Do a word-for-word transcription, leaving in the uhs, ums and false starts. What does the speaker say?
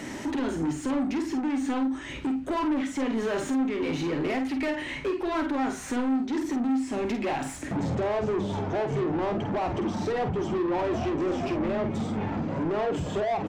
transmissão, distribuição e comercialização de energia elétrica e com atuação e distribuição de gás. Estamos confirmando quatrocentos milhões de investimentos, não só